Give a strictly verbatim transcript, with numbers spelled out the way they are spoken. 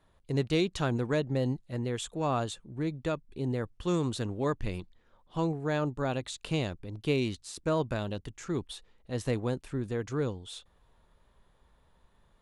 In the daytime the red men and their squaws, rigged up in their plumes and war paint, hung round Braddock's camp and gazed spellbound at the troops as they went through their drills.